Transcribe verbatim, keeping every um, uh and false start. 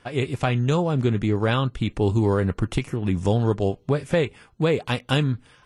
if I know I'm going to be around people who are in a particularly vulnerable way, way I, I'm